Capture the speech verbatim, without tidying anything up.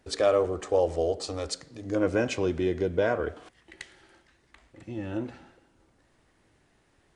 It's got over twelve volts, and that's going to eventually be a good battery. And